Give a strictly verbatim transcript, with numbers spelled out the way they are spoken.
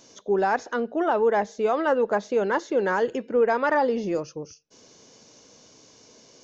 escolars en col·laboració amb l'Educació Nacional i programes religiosos.